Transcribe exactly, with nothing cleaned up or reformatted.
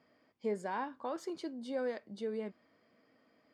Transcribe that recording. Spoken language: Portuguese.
Rezar? Qual o sentido de eu, de eu ir à